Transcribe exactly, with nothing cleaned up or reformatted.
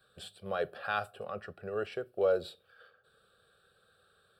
my path to entrepreneurship was